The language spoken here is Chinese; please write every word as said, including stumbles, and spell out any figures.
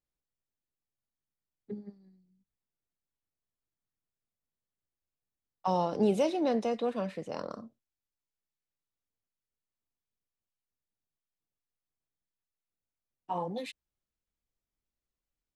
嗯，哦，你在这边待多长时间了？哦，那是。